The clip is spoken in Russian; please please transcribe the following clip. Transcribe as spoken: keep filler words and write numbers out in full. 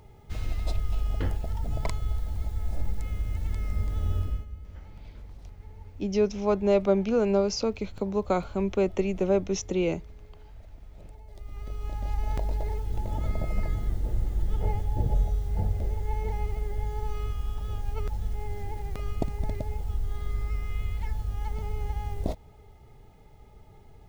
Идет водная бомбила на высоких каблуках. эм пэ три, давай быстрее.